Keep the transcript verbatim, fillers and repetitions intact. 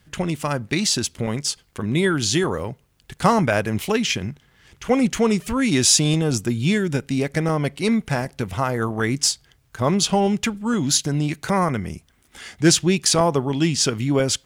twenty-five basis points from near zero to combat inflation, twenty twenty-three is seen as the year that the economic impact of higher rates comes home to roost in the economy. This week saw the release of U S